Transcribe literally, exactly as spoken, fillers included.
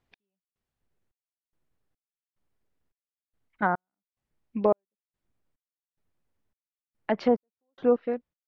हाँ। बर्ड। अच्छा अच्छा, सोच लो फिर।